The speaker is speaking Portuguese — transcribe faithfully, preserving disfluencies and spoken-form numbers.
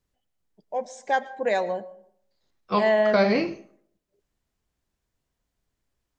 obcecado por ela. Ok.